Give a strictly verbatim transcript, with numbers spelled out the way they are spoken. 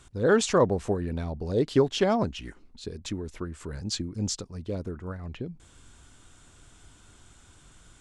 "There's trouble for you now, Blake. He'll challenge you," said two or three friends who instantly gathered around him.